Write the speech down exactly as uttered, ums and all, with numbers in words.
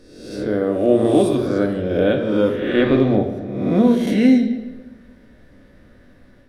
волны воздуха за ними, да? Да. Я подумал, ну и